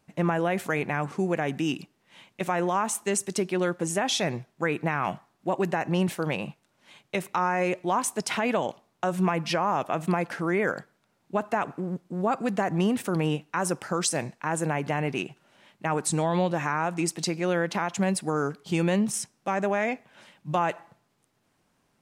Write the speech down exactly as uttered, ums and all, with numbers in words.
in my life right now, who would I be? If I lost this particular possession right now, what would that mean for me? If I lost the title of my job, of my career, what that, what would that mean for me as a person, as an identity? Now, it's normal to have these particular attachments. We're humans, by the way, but